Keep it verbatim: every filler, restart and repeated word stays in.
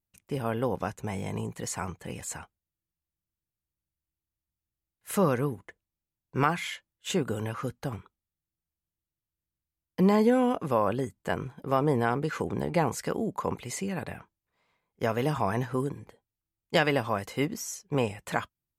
De har lovat mig en intressant resa. Förord. Mars tjugohundrasjutton. När jag var liten var mina ambitioner ganska okomplicerade. Jag ville ha en hund. Jag ville ha ett hus med trappa